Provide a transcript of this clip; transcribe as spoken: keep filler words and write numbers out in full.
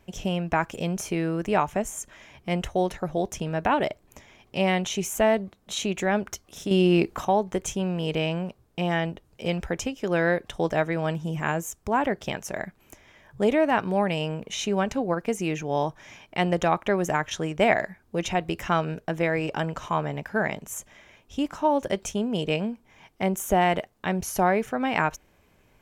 came back into the office and told her whole team about it. And she said she dreamt he called the team meeting and in particular told everyone he has bladder cancer. Later that morning, she went to work as usual, and the doctor was actually there, which had become a very uncommon occurrence. He called a team meeting and said, "I'm sorry for my absence.